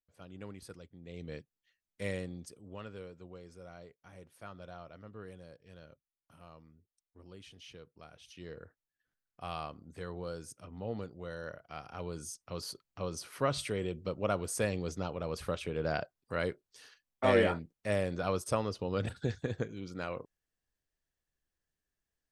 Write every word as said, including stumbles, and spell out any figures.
found, you know, when you said like name it, and one of the the ways that I I had found that out, I remember in a in a um, relationship last year, um, there was a moment where uh, I was I was I was frustrated, but what I was saying was not what I was frustrated at, right? Oh and, yeah, and I was telling this woman who's now